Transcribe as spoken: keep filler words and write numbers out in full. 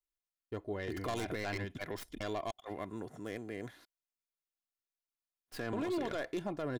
joku ei ymmärtänyt perusteella arvannut, niin, niin. Oli muuten ihan tämmöinen